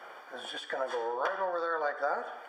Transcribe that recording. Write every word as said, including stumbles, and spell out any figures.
is just going to go right over there like that.